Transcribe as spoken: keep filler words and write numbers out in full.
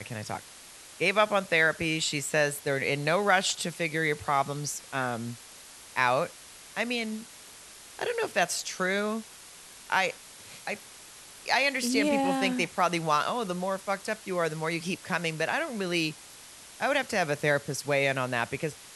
can I talk? Gave up on therapy. She says they're in no rush to figure your problems um, out. I mean, I don't know if that's true. I, I, I understand yeah. people think they probably want, oh, the more fucked up you are, the more you keep coming. But I don't really, I would have to have a therapist weigh in on that because